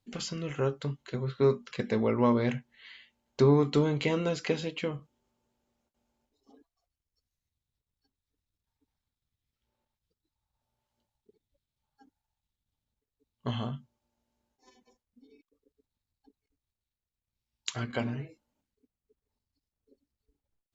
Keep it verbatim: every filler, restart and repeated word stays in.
Pasando el rato, qué gusto que te vuelvo a ver. ¿Tú, tú en qué andas? ¿Qué has hecho? Ajá. Ah, caray.